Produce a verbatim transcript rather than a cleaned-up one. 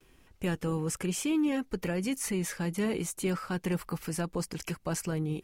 пятого воскресения, по традиции, исходя из тех отрывков из апостольских посланий